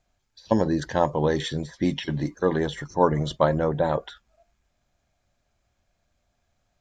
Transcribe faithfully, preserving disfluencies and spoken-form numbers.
Some of these compilations featured the earliest recordings by No Doubt.